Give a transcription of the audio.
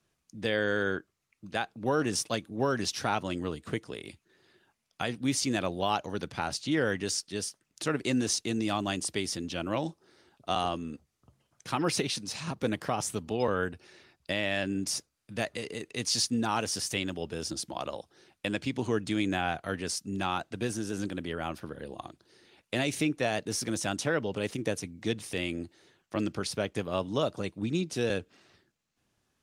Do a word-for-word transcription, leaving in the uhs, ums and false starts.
they're that word is like word is traveling really quickly. I we've seen that a lot over the past year, just just sort of in this in the online space in general. Um, conversations happen across the board, and that it, it's just not a sustainable business model. And the people who are doing that are just not, the business isn't going to be around for very long. And I think that this is going to sound terrible, but I think that's a good thing from the perspective of, look, like we need to